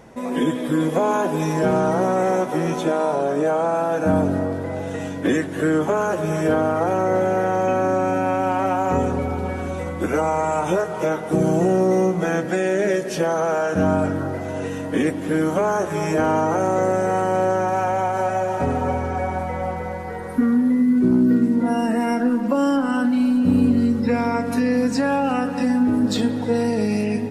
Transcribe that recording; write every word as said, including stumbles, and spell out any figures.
एक बारिया भी जा यारा, एक बारिया राह तकूं मैं बेचारा, एक बारिया मेहरबानी जाते जाते मुझ पे